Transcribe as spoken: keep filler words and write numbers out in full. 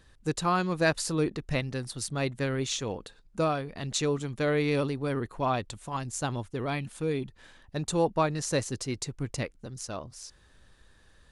The time of absolute dependence was made very short, though, and children very early were required to find some of their own food, and taught by necessity to protect themselves.